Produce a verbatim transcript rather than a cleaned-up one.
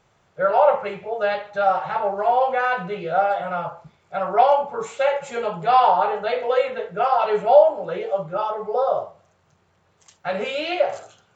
There are a lot of people that uh, have a wrong idea and a, and a wrong perception of God, and they believe that God is only a God of love. And He is.